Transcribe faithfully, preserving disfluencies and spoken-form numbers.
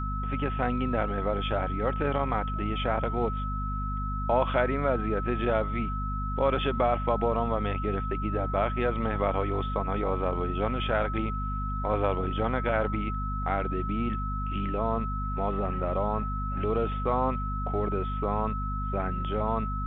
ترافیک سنگین در محور شهریار تهران محدوده شهر قدس. آخرین وضعیت جوی: بارش برف و باران و مه گرفتگی در برخی از محورهای استانهای آذربایجان شرقی، آذربایجان غربی، اردبیل، گیلان، مازندران، لرستان، کردستان، زنجان،